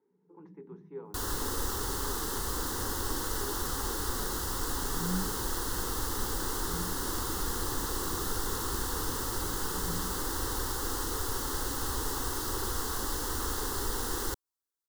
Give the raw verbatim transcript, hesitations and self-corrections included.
Constitució.